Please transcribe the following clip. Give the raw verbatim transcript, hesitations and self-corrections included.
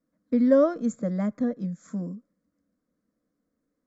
Below is the letter in full.